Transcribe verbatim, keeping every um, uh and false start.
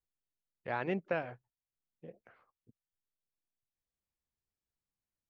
يعني انت